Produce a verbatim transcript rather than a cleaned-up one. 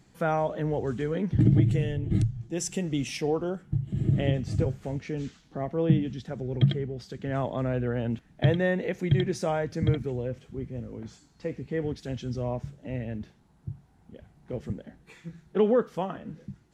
foul in what we're doing. We can, this can be shorter and still function properly. You just have a little cable sticking out on either end. And then if we do decide to move the lift, we can always take the cable extensions off and yeah, go from there. It'll work fine.